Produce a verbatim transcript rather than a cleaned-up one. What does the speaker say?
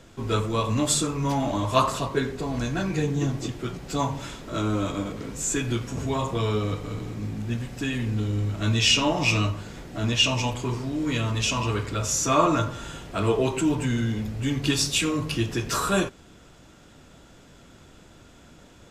D'avoir non seulement rattrapé le temps, mais même gagné un petit peu de temps, euh, c'est de pouvoir euh, débuter une, un échange, un échange entre vous et un échange avec la salle. Alors autour du, d'une question qui était très